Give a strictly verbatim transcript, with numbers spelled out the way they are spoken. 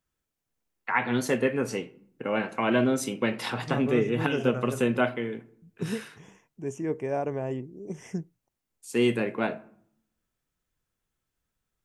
Ah, con un setenta sí. Pero bueno, estamos hablando de un cincuenta, No, con un bastante cincuenta se alto rompe. porcentaje. Decido quedarme ahí. Sí, tal cual.